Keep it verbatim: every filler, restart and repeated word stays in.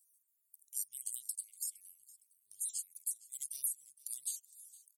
It's my job to convince people what's true. So I'm going to go through a bunch